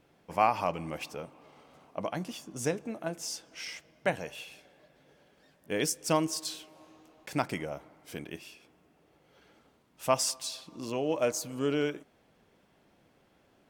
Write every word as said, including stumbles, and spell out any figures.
wahrhaben möchte, aber eigentlich selten als sperrig. Er ist sonst knackiger, finde ich. Fast so, als würde